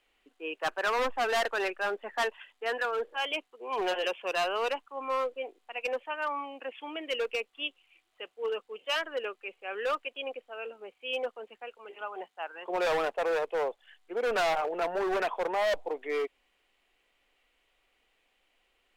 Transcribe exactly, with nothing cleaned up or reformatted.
Pero vamos a hablar con el concejal Leandro González, uno de los oradores, como que, para que nos haga un resumen de lo que aquí se pudo escuchar, de lo que se habló, qué tienen que saber los vecinos. Concejal, ¿cómo le va? Buenas tardes. ¿Cómo le va? Buenas tardes a todos. Primero una, una muy buena jornada porque